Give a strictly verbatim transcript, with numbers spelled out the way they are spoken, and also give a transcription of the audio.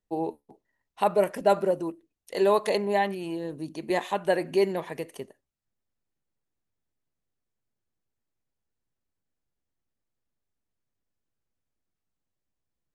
هبرة كدبرة دول، اللي هو كأنه يعني بيجي- بيحضر الجن وحاجات كده.